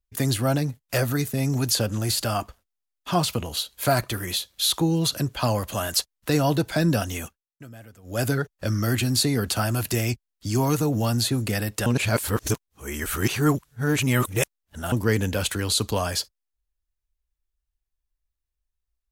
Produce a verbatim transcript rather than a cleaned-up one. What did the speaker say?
things running, everything would suddenly stop. Hospitals, factories, schools, and power plants, they all depend on you. No matter the weather, emergency, or time of day, you're the ones who get it done. You're free here, and not great industrial supplies.